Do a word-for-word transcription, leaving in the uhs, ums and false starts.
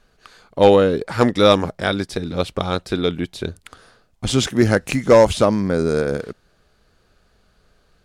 Og øh, ham glæder mig ærligt talt også bare til at lytte til. Og så skal vi have kick-off sammen med... Øh